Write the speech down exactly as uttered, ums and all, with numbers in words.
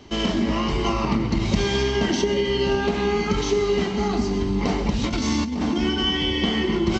Пошли нас!